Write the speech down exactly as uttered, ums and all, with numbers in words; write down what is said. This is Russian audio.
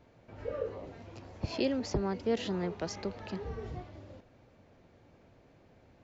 фильм самоотверженные поступки